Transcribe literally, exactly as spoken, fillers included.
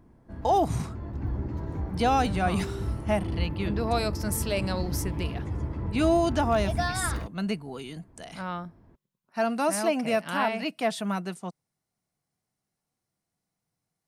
Oh! Ja, ja, ja. Herregud. Men du har ju också en släng av O C D. Jo, det har jag förvisso. Men det går ju inte. Ja. Häromdagen slängde okay. jag tallrikar som hade fått